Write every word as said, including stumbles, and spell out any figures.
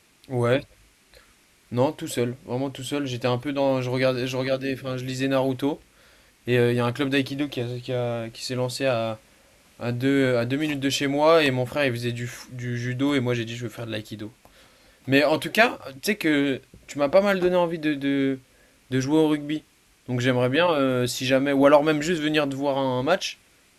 Ouais, non, tout seul, vraiment tout seul. J'étais un peu dans, je regardais, je regardais, enfin, je lisais Naruto et euh, il y a un club d'aïkido qui a, qui a- qui s'est lancé à, à deux, à deux minutes de chez moi et mon frère il faisait du, f- du judo et moi j'ai dit je veux faire de l'aïkido. Mais en tout cas, tu sais que tu m'as pas mal donné envie de, de, de jouer au rugby. Donc j'aimerais bien, euh, si jamais, ou alors même juste venir te voir un match.